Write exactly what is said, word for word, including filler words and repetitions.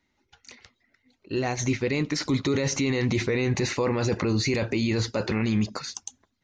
Las diferentes culturas tienen diferentes formas de producir apellidos patronímicos.